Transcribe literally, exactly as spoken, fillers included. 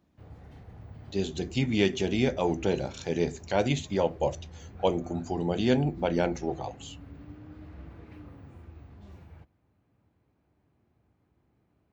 Des d'aquí viatjaria a Utrera, Jerez, Cadis i el Port, on conformarien variants locals.